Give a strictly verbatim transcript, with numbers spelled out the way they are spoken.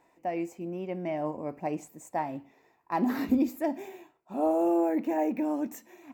those who need a meal or a place to stay. And I used to, oh, okay, God.